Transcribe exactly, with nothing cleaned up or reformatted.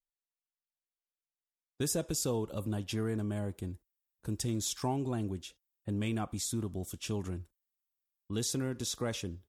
This episode of Nigerian American contains strong language and may not be suitable for children. Listener discretion